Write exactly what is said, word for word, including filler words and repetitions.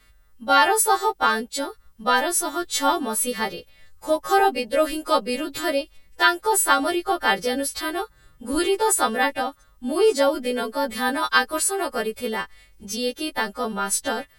बारशह पाँच बारशह छह मसीहारे खोखर विद्रोहीଙ୍କ ବିରୁଦ୍ଧରେ ତାଙ୍କ ସାମରିକ କାର୍ଯ୍ୟାନୁଷ୍ଠାନ ଘୁରିଦ ସମ୍ରାଟ ମୁଇଜଉଦ୍ଦିନଙ୍କ ଧ୍ୟାନ ଆକର୍ଷଣ କରିଥିଲା, ଯିଏକି ତାଙ୍କ ମାଷ୍ଟର